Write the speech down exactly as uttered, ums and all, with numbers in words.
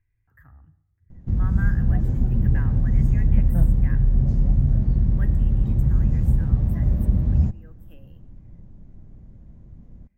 Mama, I want you to think about what is your next step. What do you need to tell yourself that it's going to be okay?